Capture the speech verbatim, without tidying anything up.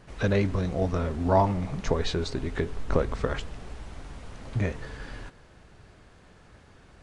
enabling all the wrong choices that you could click first. Okay.